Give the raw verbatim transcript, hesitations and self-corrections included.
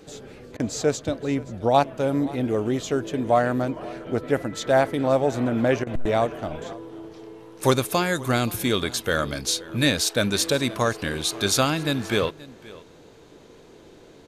Consistently brought them into a research environment with different staffing levels and then measured the outcomes. For the fire ground field experiments, NIST and the study partners designed and built